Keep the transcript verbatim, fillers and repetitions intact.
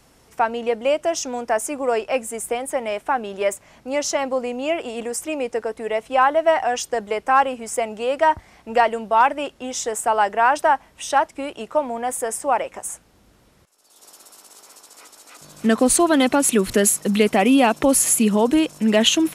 Familje Bletësh mund të asiguroj ekzistencën e familjes. Një shembull i mirë i ilustrimit të këtyre fjalëve është bletari Hysen Gega nga Lumbardhi, ish Sallagrazhda, fshat ky i komunës së Suarekës. Në Kosovën e pas luftës, bletaria pos si hobi nga shumë